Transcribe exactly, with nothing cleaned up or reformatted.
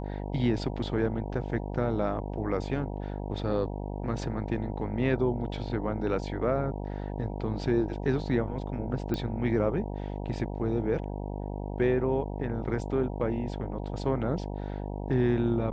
y eso pues obviamente afecta a la población, o sea, más se mantienen con miedo, muchos se van de la ciudad, entonces eso es, digamos, como una situación muy grave que se puede ver, pero en el resto del país o en otras zonas, eh, la